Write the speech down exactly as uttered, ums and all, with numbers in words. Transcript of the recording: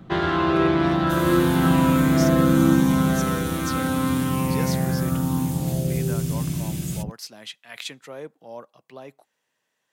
Just visit veda dot com forward slash action tribe or apply